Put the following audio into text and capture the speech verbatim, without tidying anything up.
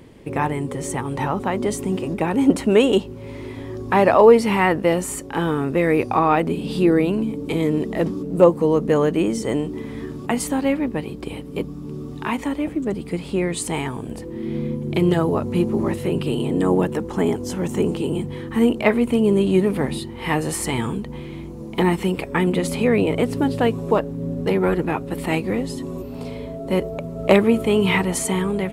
I got into Sound Health. I just think it got into me. I had always had this uh, very odd hearing and uh, vocal abilities, and I just thought everybody did. It, I thought everybody could hear sounds and know what people were thinking and know what the plants were thinking. And I think everything in the universe has a sound, and I think I'm just hearing it. It's much like what they wrote about Pythagoras, that everything had a sound.